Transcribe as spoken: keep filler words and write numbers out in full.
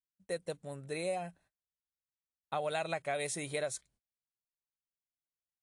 te, te pondría a volar la cabeza y dijeras,